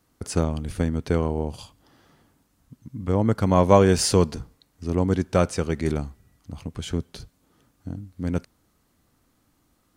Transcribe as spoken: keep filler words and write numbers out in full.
קצר, לפעמים יותר ארוך. בעומק המעבר יש סוד, זו לא מדיטציה רגילה, אנחנו פשוט מנתחים.